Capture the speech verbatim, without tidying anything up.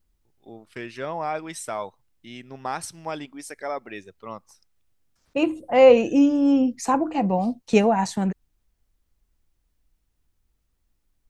O feijão, água e sal. E no máximo uma linguiça calabresa. Pronto. E, ei, e sabe o que é bom? Que eu acho uma